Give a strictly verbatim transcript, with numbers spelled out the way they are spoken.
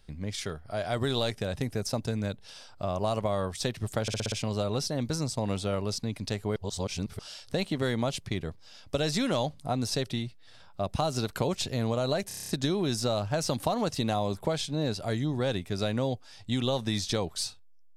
Make sure. I, I really like that. I think that's something that uh, a lot of our safety professionals that are listening and business owners that are listening can take away. Thank you very much, Peter. But as you know, I'm the safety uh, positive coach, and what I like to do is uh, have some fun with you now. The question is, are you ready? Because I know you love these jokes.